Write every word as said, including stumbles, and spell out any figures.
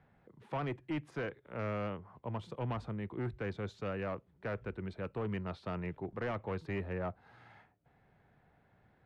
fanit itse ö, omassa, omassa niin kuin yhteisössään ja käyttäytymisessä ja toiminnassaan niin kuin reagoi siihen ja